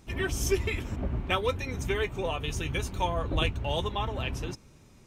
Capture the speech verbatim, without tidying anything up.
in your seat. Now, one thing that's very cool, obviously, this car, like all the Model X's,